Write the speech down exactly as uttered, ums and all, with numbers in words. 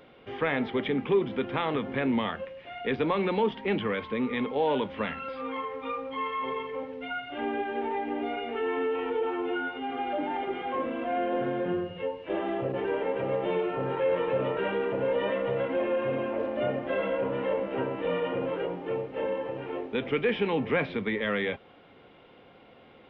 France, which includes the town of Penmark, is among the most interesting in all of France. The traditional dress of the area